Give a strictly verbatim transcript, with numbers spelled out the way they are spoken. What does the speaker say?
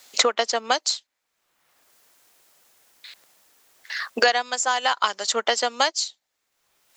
छोटा चम्मच, गरम मसाला आधा छोटा चम्मच,